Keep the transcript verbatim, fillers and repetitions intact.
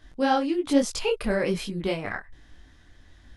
Well, you just take her if you dare.